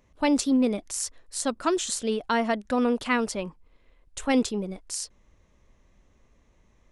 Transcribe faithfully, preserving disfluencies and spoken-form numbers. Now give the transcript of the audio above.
Twenty minutes. Subconsciously, I had gone on counting. Twenty minutes.